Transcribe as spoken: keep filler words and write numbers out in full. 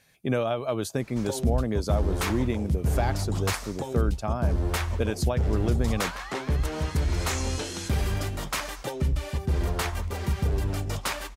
You know, I, I was thinking this morning as I was reading the facts of this for the third time, that it's like we're living in a...